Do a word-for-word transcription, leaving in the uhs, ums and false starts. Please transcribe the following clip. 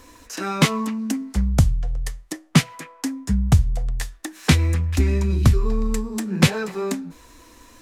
town, thinking you'll never